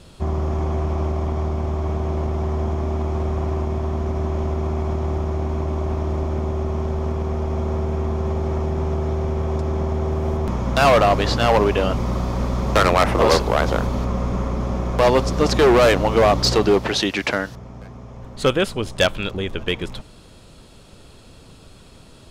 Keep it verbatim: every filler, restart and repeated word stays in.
Now we're at obvious. Now what are we doing? Turning left for the localizer. Well, let's let's go right, and we'll go out and still do a procedure turn. So this was definitely the biggest